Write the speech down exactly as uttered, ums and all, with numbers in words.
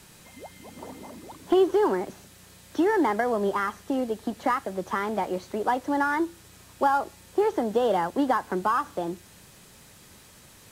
Hey Zoomers, do you remember when we asked you to keep track of the time that your streetlights went on? Well, here's some data we got from Boston.